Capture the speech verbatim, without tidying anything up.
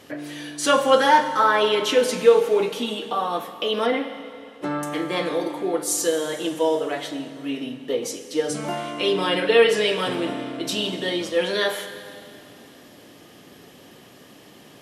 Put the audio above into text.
So for that, I chose to go for the key of A minor, and then all the chords uh, involved are actually really basic. Just A minor, there is an A minor with a G in the bass, there's an F,